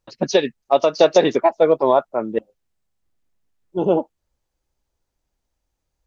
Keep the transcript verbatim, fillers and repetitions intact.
当たっちゃり、当たっちゃったりとかしたこともあったんで、